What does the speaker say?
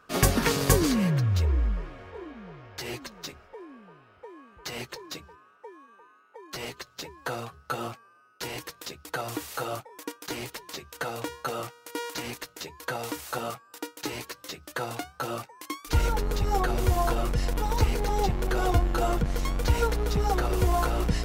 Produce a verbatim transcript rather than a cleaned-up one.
Tick tick, tick tick, tick tick go go, tick tick go go, tick tick go go, tick tick go go, tick tick go go, tick tick go go, tick tick go go, tick tick go go.